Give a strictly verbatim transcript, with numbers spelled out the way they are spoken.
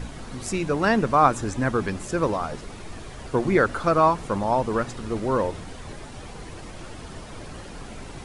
You see, the land of Oz has never been civilized, for we are cut off from all the rest of the world.